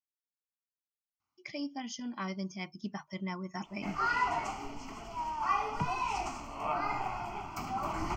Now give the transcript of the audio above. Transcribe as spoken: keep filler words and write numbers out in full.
Creu fersiwn a oedd yn tebyg i bapur newydd ar-lein.